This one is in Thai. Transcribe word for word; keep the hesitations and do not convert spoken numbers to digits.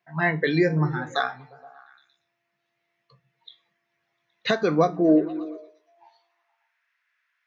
แม่งเป็นเรื่องมหาศาลถ้าเกิดว่ากู